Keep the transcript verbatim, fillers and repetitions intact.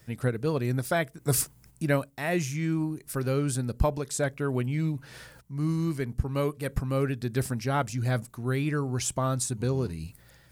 any credibility. And the fact that, the you know, as you, for those in the public sector, when you move and promote, get promoted to different jobs, you have greater responsibility.